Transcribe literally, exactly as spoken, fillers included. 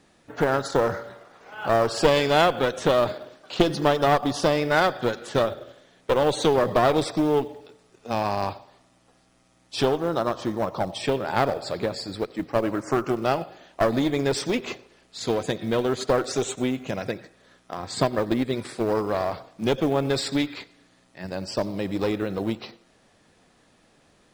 Parents are, are saying that, but uh, kids might not be saying that, but uh, but also our Bible school uh, children, I'm not sure you want to call them children, adults, I guess is what you probably refer to them now, are leaving this week. So I think Miller starts this week, and I think uh, some are leaving for uh, Nipawin this week, and then some maybe later in the week.